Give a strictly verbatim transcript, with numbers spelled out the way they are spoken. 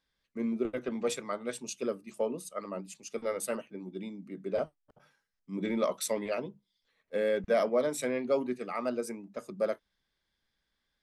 من مديرك المباشر ما عندناش مشكله في دي خالص، انا ما عنديش مشكله ان انا سامح للمديرين بده، المديرين الاقسام يعني. ده اولا. ثانيا جوده العمل لازم تاخد بالك